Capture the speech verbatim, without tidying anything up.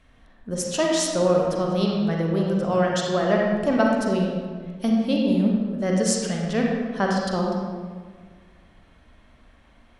The strange story told him by the winged orange dweller came back to him, and he knew that the stranger had told